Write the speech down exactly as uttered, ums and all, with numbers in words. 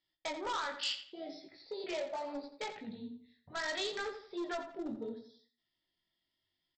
In March he was succeeded by his deputy, Marinos Sinopouplos.